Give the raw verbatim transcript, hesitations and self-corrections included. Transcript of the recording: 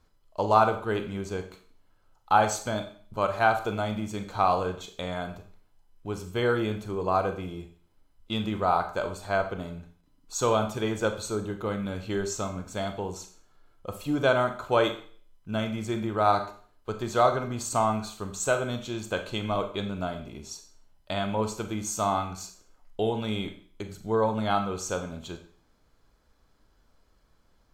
a lot of great music. I spent about half the nineties in college and was very into a lot of the indie rock that was happening. So on today's episode, you're going to hear some examples, a few that aren't quite nineties indie rock, but these are all going to be songs from seven inches that came out in the nineties. And most of these songs only were only on those seven inches.